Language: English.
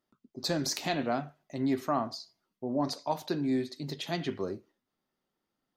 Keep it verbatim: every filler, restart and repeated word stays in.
The terms Canada and New France were once often used interchangeably.